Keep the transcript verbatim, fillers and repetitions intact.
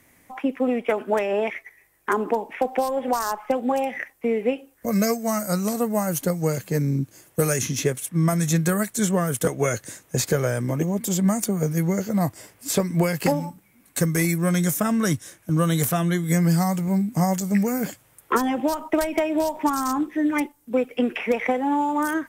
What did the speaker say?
People who don't work, and but footballers' wives don't work, do they? Well, no, a lot of wives don't work in relationships. Managing directors' wives don't work. They still earn money. What does it matter whether they work or not? Some working well, can be running a family, and running a family can be harder than, harder than work. And what the way they walk around and like with in cricket and all that.